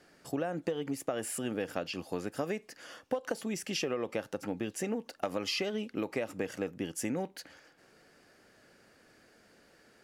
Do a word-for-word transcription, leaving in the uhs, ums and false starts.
חולן פרק מספר עשרים ואחת של חוזק חבית, פודקאסט וויסקי שלא לוקח את עצמו ברצינות, אבל שרי לוקח בהחלט ברצינות.